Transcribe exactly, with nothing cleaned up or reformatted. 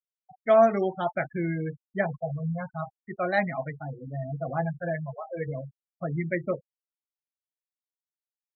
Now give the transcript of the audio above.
ก็รู้ครับแต่คืออย่างของวันเนี้ยครับคือตอนแรกเนี่ยเอาไปใส่ไว้แล้วแต่ว่านักแสดงบอกว่าเออเดี๋ยวขอยืมไปจด